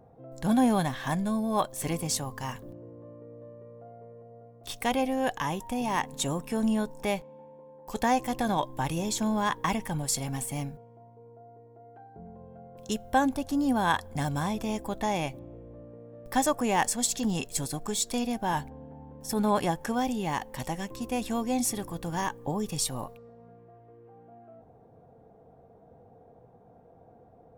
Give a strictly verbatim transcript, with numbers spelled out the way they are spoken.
どのような反応をするでしょうか。聞かれる相手や状況によって答え方のバリエーションはあるかもしれません。一般的には名前で答え、家族や組織に所属していれば、その役割や肩書きで表現することが多いでしょう。